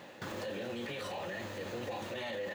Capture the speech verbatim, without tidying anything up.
แต่เรื่องนี้พี่ขอนะเดี๋ยวเพิ่งบอกแม่เลยนะ